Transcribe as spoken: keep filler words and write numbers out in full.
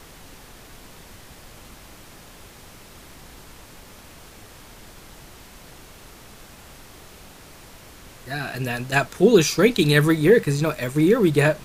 Yeah, and then that pool is shrinking every year because, you know, every year we get